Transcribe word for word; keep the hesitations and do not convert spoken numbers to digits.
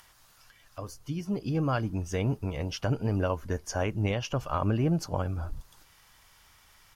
Aus diesen ehemaligen Senken entstanden im Laufe der Zeit nährstoffarme Lebensräume.